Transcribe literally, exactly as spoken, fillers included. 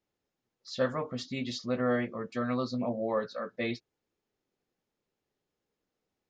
Several prestigious literary or journalism awards are based